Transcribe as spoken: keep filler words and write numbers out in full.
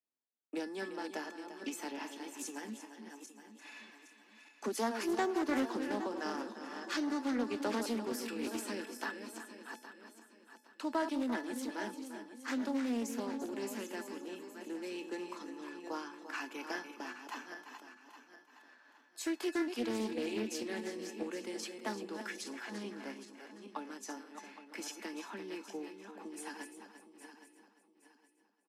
몇 년마다 이사를 하긴 했지만 고작 횡단보도를 건너거나 한두 블록이 떨어진 곳으로의 이사였다. 토박이는 아니지만 한 동네에서 오래 살다 보니 눈에 익은 건물과 가게가 많다. 출퇴근길에 매일 지나는 오래된 식당도 그중 하나인데 얼마 전 그 식당이 헐리고 공사가